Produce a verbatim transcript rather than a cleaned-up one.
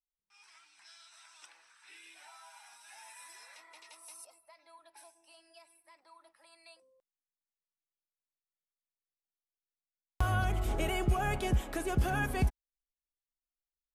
Yes, I do the cooking. Yes, I do the cleaning. It ain't working, cause you're perfect.